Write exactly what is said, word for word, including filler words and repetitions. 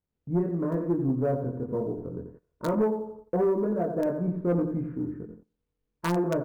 یه مرگ زودرس اتفاق افتاده، اما عامل در بیست سال پیش شروع شده. البته